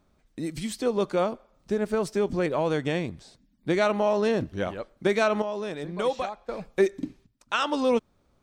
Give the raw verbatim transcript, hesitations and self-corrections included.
If you still look up, the N F L still played all their games. They got them all in. Yeah. Yep. They got them all in. And nobody shocked, though? It, I'm a little